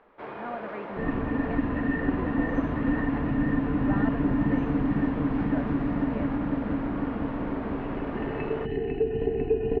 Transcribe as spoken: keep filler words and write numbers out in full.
No other reason to use the test than to avoid rather than seeing the doses again.